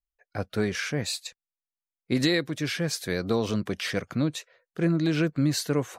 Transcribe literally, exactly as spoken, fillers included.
а то и шесть. Идея путешествия, должен подчеркнуть, принадлежит мистеру Ф.